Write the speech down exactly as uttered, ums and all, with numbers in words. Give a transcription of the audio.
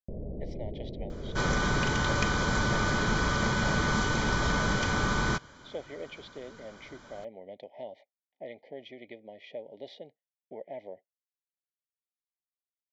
It's not just about the story. So if you're interested in true crime or mental health, I'd encourage you to give my show a listen wherever